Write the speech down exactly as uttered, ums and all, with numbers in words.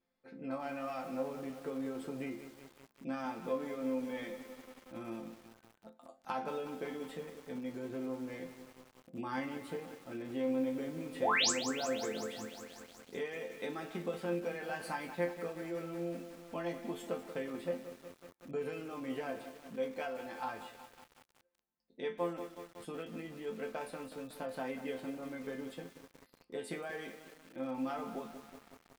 નવા નવા નવોદિત કવિઓ સુધીના કવિઓનું મેં આકલન કર્યું છે, એમની ગઝલોને માણી છે અને જે મને ગમી છે એને ગુલાબ કર્યો છે. એ એમાંથી પસંદ કરેલા સાઠેક કવિઓનું પણ એક પુસ્તક થયું છે, ગઝલનો મિજાજ ગઈકાલ અને આજ. એ પણ સુરતની જ પ્રકાશન સંસ્થા સાહિત્ય સંગમે કર્યું છે. એ સિવાય મારો